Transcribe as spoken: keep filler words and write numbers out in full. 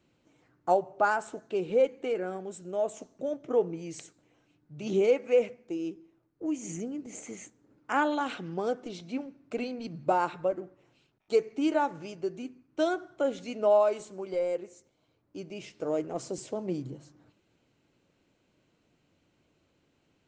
ao passo que reiteramos nosso compromisso de reverter os índices alarmantes de um crime bárbaro que tira a vida de tantas de nós, mulheres, e destrói nossas famílias.